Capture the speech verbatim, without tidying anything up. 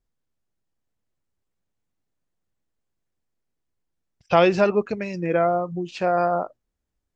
¿Sabes algo que me genera mucha,